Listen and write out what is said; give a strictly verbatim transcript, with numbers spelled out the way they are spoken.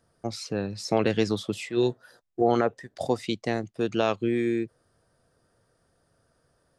euh, sans les réseaux sociaux, où on a pu profiter un peu de la rue.